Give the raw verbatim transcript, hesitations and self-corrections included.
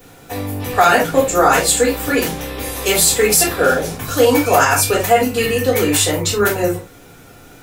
Product will dry streak-free. If streaks occur, clean glass with heavy-duty dilution to remove